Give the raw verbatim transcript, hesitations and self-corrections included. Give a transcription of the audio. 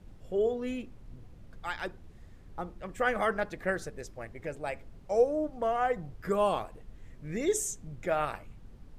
Holy, I, I I'm I'm trying hard not to curse at this point because like, oh my God, this guy